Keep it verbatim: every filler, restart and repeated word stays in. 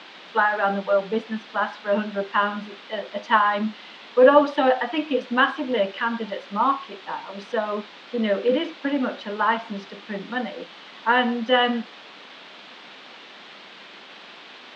fly around the world business class for one hundred pounds a, a time. But also, I think it's massively a candidate's market now. So, you know, it is pretty much a license to print money. And um,